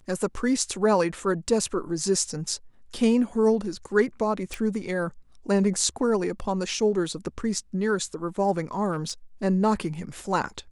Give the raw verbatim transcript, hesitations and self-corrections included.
As the priests rallied for a desperate resistance, Cain hurled his great body through the air, landing squarely upon the shoulders of the priest nearest the revolving arms, and knocking him flat.